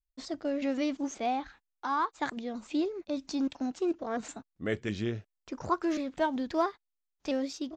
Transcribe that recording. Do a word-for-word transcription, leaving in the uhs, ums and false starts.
Ce que je vais vous faire, ah, Serbian Film, est une comptine pour enfants. Mais T G... Tu crois que j'ai peur de toi? T'es aussi